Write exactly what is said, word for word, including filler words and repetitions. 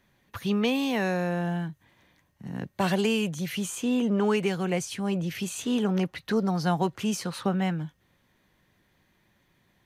Primer, euh, euh, parler est difficile, nouer des relations est difficile, on est plutôt dans un repli sur soi-même.